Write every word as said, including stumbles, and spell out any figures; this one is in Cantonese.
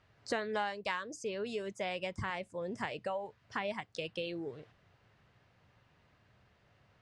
盡量減少要借嘅貸款，提高批核嘅機會